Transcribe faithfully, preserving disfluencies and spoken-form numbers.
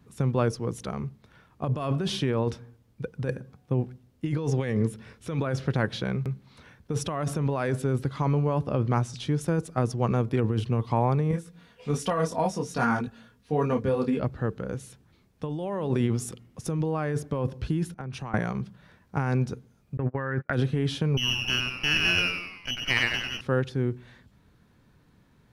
symbolize wisdom. Above the shield, the, the, the eagle's wings symbolize protection. The star symbolizes the Commonwealth of Massachusetts as one of the original colonies. The stars also stand for nobility of purpose. The laurel leaves symbolize both peace and triumph, and the words education refer to